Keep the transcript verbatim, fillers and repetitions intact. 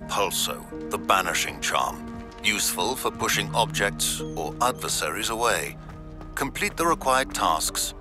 Pulso, the banishing charm. Useful for pushing objects or adversaries away. Complete the required tasks